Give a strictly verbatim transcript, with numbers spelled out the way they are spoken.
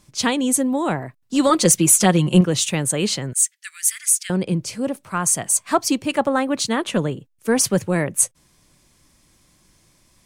Chinese, and more. You won't just be studying English translations. The Rosetta Stone intuitive process helps you pick up a language naturally, first with words,